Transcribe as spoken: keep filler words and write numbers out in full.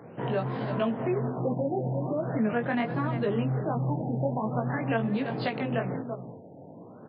Donc, tu c'est une reconnaissance de l'implication qu'ils peuvent entreprendre avec leur milieu, chacun de leur milieu.